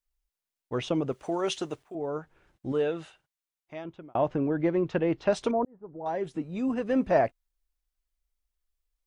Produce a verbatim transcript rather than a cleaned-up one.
where some of the poorest of the poor live hand to mouth, and we're giving today testimonies of lives that you have impacted.